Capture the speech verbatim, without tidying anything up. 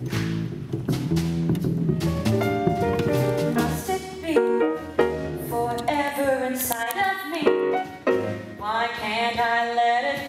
Must it be forever inside of me? Why can't I let it